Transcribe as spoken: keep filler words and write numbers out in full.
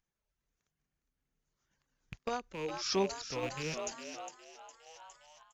Папа ушел в туалет.